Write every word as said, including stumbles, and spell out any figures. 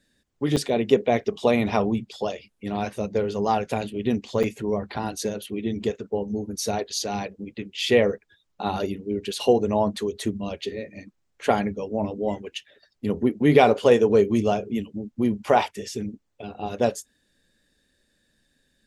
we just got to get back to playing how we play. You know, I thought there was a lot of times we didn't play through our concepts. We didn't get the ball moving side to side. We didn't share it. Uh, you know, we were just holding on to it too much and, and trying to go one-on-one, which, you know, we, we got to play the way we like, you know, we practice. And uh, uh, that's,